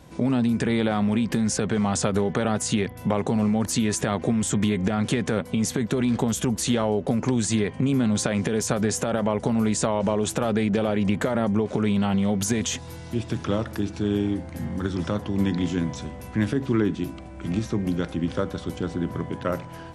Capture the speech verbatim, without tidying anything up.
Una dintre ele a murit însă pe masa de operație. Balconul morții este acum subiect de anchetă. Inspectorii în construcție au o concluzie. Nimeni nu s-a interesat de starea balconului sau a balustradei de la ridicarea blocului în anii optzeci. Este clar că este rezultatul neglijenței. Prin efectul legii există obligativitatea asociației de proprietari